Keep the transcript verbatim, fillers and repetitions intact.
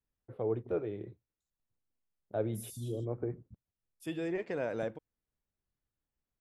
favorita de Avicii o no sé. Sí, yo diría que la, la época